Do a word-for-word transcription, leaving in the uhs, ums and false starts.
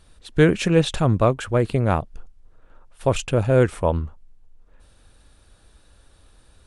Spiritualist humbugs waking up. Foster heard from.